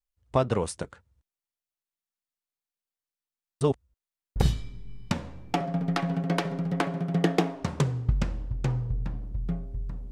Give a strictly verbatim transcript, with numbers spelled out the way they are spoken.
Подросток. Зуб.